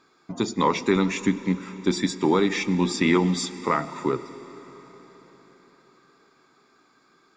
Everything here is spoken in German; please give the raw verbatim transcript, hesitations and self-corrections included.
bekanntesten Ausstellungsstücken des Historischen Museums Frankfurt.